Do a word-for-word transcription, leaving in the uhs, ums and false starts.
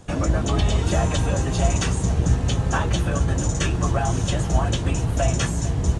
When I bridge, I can feel the changes. I can feel the new people around me just want to be famous.